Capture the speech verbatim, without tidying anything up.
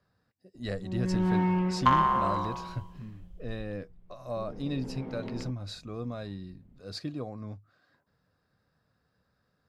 Ja, i det her tilfælde sige meget let. Mm. øh, og en af de ting, der ligesom har slået mig i adskillige år nu,